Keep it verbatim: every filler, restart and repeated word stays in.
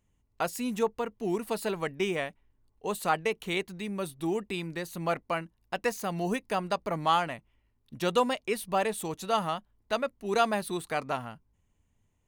ਅਸੀਂ ਜੋ ਭਰਪੂਰ ਫ਼ਸਲ ਵੱਢੀ ਹੈ, ਉਹ ਸਾਡੇ ਖੇਤ ਦੀ ਮਜ਼ਦੂਰ ਟੀਮ ਦੇ ਸਮਰਪਣ ਅਤੇ ਸਮੂਹਿਕ ਕੰਮ ਦਾ ਪ੍ਰਮਾਣ ਹੈ। ਜਦੋਂ ਮੈਂ ਇਸ ਬਾਰੇ ਸੋਚਦਾ ਹਾਂ ਤਾਂ ਮੈਂ ਪੂਰਾ ਮਹਿਸੂਸ ਕਰਦਾ ਹਾਂ।